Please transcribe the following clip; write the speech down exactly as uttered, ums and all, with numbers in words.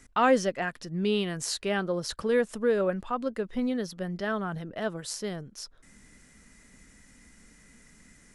Isaac acted mean and scandalous clear through, and public opinion has been down on him ever since.